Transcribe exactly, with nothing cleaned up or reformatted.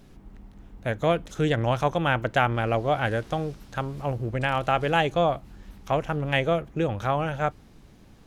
แต่ก็คืออย่างน้อยเขาก็มาประจำมาเราก็อาจจะต้องทำเอาหูไปนาเอาตาไปไล่ก็เขาทำยังไงก็เรื่องของเขานะครับ